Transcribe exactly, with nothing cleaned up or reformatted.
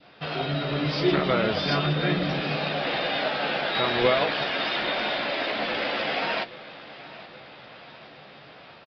Chavez done well.